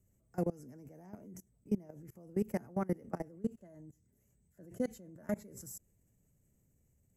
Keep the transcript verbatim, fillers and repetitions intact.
I wasn't going to get out, and you know, before the weekend. I wanted it by the weekend for the kitchen, but actually it's a